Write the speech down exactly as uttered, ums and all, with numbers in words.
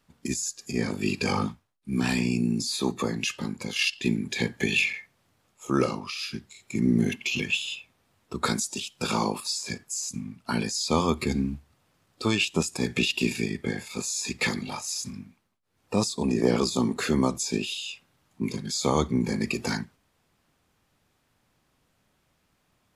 ist er wieder, mein super entspannter Stimmteppich, flauschig, gemütlich. Du kannst dich draufsetzen, alle Sorgen durch das Teppichgewebe versickern lassen. Das Universum kümmert sich um deine Sorgen, deine Gedanken.